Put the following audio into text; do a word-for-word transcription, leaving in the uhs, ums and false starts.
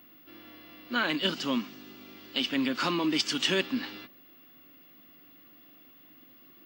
Na, ein Irrtum. Ich bin gekommen, um dich zu töten.